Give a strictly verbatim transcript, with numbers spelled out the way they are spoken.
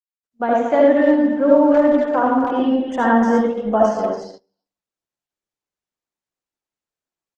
by several Broward County Transit buses.